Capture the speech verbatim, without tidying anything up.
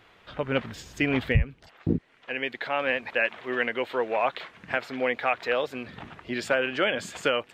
opened up the ceiling fan, and I made the comment that we were gonna go for a walk, have some morning cocktails, and he decided to join us. So